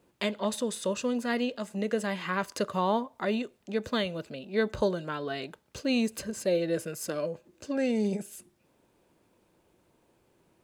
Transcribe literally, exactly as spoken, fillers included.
and also social anxiety of niggas I have to call. Are you, you're playing with me. You're pulling my leg. Please to say it isn't so. Please.